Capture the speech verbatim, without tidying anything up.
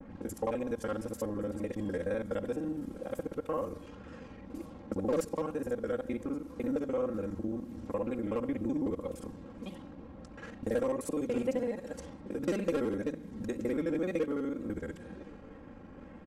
it's calling the chances of getting there that doesn't affect at all. The worst part is that there are people in the government who probably will not be doing work also. Yeah. They are also, they'll take away with it. They will take away with it.